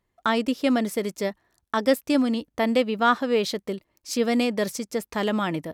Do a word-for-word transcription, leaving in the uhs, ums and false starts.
ഐതിഹ്യമനുസരിച്ച് അഗസ്ത്യമുനി തന്റെ വിവാഹവേഷത്തിൽ ശിവനെ ദർശിച്ച സ്ഥലമാണിത്